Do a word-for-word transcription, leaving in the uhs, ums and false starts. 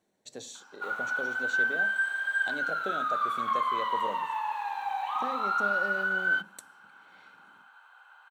też jakąś korzyść dla siebie, a nie traktują takie fintechy jako wrogów. Tak, to... Ym...